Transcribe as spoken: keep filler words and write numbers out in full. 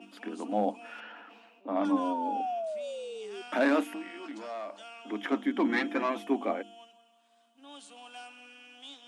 ですけれども、あの開発というよりはどっちかというとメンテナンスとか